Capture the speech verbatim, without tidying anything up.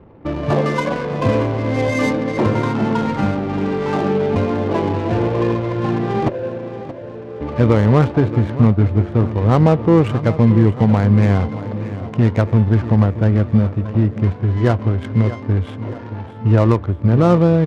Εδώ είμαστε στις συχνότητες του δεύτερου προγράμματος, εκατόν δύο κόμμα εννέα και εκατόν τρία κόμμα επτά για την Αττική και στις διάφορες συχνότητες για ολόκληρη την Ελλάδα